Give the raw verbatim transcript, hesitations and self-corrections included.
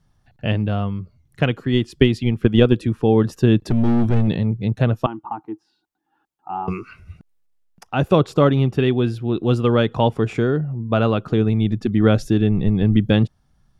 and um, kind of create space even for the other two forwards to to move and, and, and kind of find pockets. Um, I thought starting him today was was the right call for sure. Barella clearly needed to be rested and, and, and be benched.